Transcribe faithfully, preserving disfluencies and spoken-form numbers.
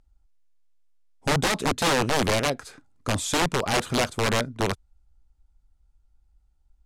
Hoe dat in theorie werkt, kan simpel uitgelegd worden door het